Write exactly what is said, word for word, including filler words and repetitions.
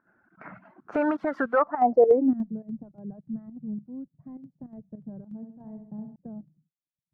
تیمی که تو دو پنجره نقل و انتقالات محروم بود، پنج تا از ستاره‌هاش رو از دست داد.